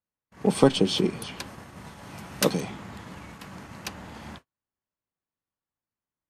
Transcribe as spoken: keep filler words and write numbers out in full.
Oferta sí. Okay.